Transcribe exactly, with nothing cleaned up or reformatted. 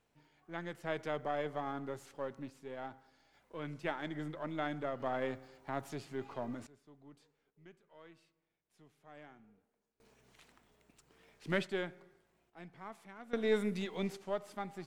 lange Zeit dabei waren. Das freut mich sehr. Und ja, einige sind online dabei. Herzlich willkommen. Es ist so gut, mit euch zu feiern. Ich möchte ein paar Verse lesen, die uns vor zwanzig